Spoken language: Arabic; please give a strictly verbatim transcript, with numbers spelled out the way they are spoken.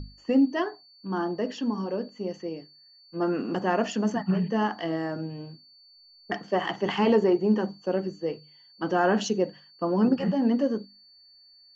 بس انت ما عندكش مهارات سياسيه، ما, ما تعرفش مثلا ان انت آم، في في الحاله زي دي انت هتتصرف ازاي، ما تعرفش كده. فمهم جدا ان انت